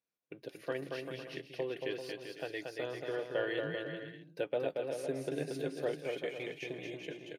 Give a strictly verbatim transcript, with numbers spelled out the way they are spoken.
with the French Egyptologist Alexandre Varenne developed a symbolist approach to ancient Egypt.